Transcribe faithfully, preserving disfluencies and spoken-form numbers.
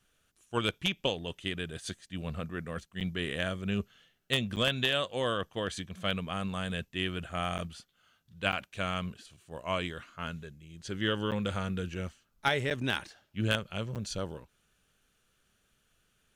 for the people located at sixty-one hundred North Green Bay Avenue in Glendale, or, of course, you can find them online at david hobbs dot com for all your Honda needs. Have you ever owned a Honda, Jeff? I have not. You have? I've owned several.